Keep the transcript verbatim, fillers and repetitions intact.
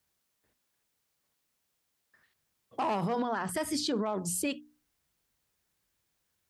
Ó, vamos lá. Você assistiu Round Six?